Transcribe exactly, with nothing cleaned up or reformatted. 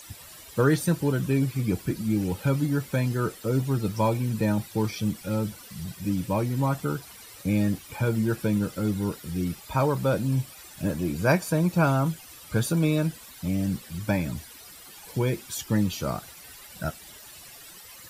Very simple to do here. You'll put, you will hover your finger over the volume down portion of the volume rocker and hover your finger over the power button, and at the exact same time press them in and bam, quick screenshot. Now,